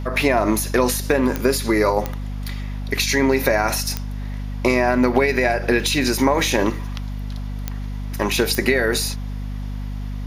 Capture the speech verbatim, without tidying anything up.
R P Ms, it'll spin this wheel extremely fast, and the way that it achieves its motion and shifts the gears